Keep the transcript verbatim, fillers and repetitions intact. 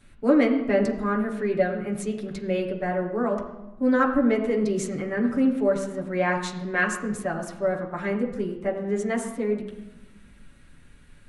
Woman, bent upon her freedom and seeking to make a better world, will not permit the indecent and unclean forces of reaction to mask themselves forever behind the plea that it is necessary to